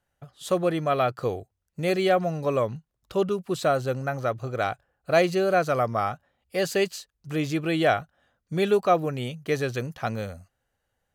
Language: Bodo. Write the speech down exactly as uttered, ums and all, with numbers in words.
सबरीमालाखौ नेरियामंगलम थोडुपुझाजों नांजाबहोग्रा रायजो राजालामा एसएच ब्रैजिब्रै आ मेलुकावुनि गेजेरजों थाङो।